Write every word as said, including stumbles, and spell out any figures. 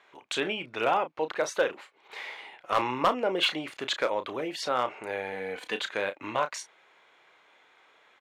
czyli dla podcasterów. A mam na myśli wtyczkę od Wavesa, wtyczkę Max